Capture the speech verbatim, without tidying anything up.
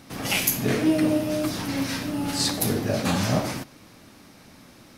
There we go. Square that one up.